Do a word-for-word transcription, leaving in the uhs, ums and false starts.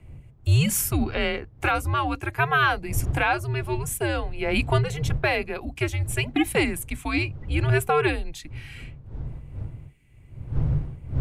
isso é, traz uma outra camada, isso traz uma evolução. E aí, quando a gente pega o que a gente sempre fez, que foi ir no restaurante